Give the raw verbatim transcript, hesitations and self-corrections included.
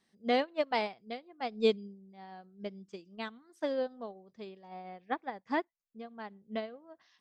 Nếu như mà nếu như mà nhìn, ờ, mình chỉ ngắm sương mù thì là rất là thích, nhưng mà nếu